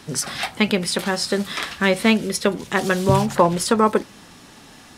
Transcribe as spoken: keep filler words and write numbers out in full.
Thank you, Mister Preston. I thank Mister Edmund Wong for Mister Robert